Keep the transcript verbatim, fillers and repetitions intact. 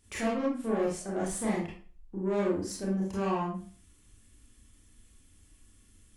Troubled voice of assent rose from the throng.